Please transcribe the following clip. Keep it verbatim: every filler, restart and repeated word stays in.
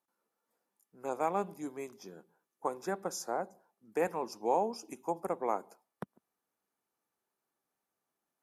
Nadal en diumenge, quan ja ha passat, ven els bous i compra blat.